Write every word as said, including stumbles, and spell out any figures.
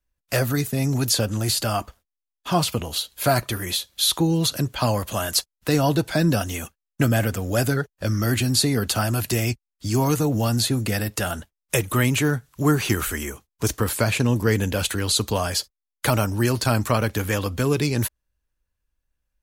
everything would suddenly stop. Hospitals, factories, schools, and power plants, they all depend on you. No matter the weather, emergency, or time of day, you're the ones who get it done. At Grainger, we're here for you with professional-grade industrial supplies. Count on real-time product availability and